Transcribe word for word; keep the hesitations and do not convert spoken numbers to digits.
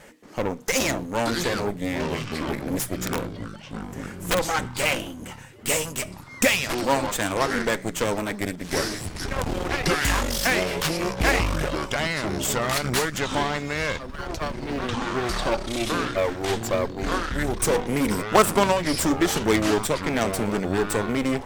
Hold on. Damn, wrong channel again. Wait, wait, wait. Let me switch it up. For my gang. Gang, gang. Damn, wrong channel. I'll be back with y'all when I get it together. Hey, hey, hey. Damn, son. Where'd you find that? Real Talk Media. Uh, Real Talk Media. Real Talk Media. What's going on, YouTube? This is your boy Real Talk. You're now tuned in to Real Talk Media.